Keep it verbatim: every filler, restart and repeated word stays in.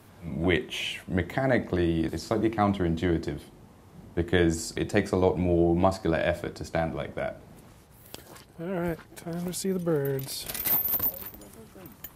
which mechanically is slightly counterintuitive because it takes a lot more muscular effort to stand like that. All right, time to see the birds.